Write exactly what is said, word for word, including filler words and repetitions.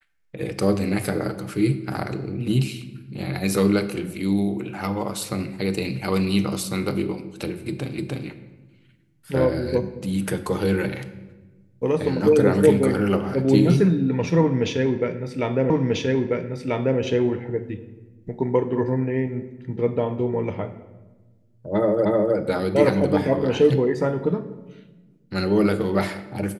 آه، تقعد هناك على كافيه على النيل. يعني عايز اقول لك الفيو، الهواء اصلا حاجة تاني، هواء النيل اصلا ده بيبقى مختلف جدا جدا يعني. اه بالظبط. فدي كقاهرة يعني. خلاص، طب ما من كده اكتر المشروع اماكن القاهرة كويس. لو طب والناس هتيجي. اللي مشهوره بالمشاوي بقى، الناس اللي عندها المشاوي بقى الناس اللي عندها مشاوي والحاجات دي، ممكن برضو نروح لهم ايه، نتغدى عندهم ولا حاجه؟ اه. آه، ده دي تعرف جنب حد انت بحر عنده بقى. مشاوي كويسه يعني وكده؟ ما انا بقول لك هو بحر، عارف